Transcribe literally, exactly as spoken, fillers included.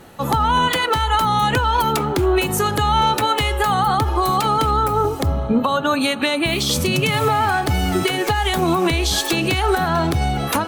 حال من آرام بی تو داغون داغون بالوی بهشتی من دلبر اون مشکی من